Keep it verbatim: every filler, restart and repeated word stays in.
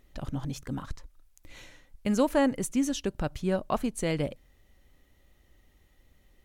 auch noch nicht gemacht. Insofern ist dieses Stück Papier offiziell der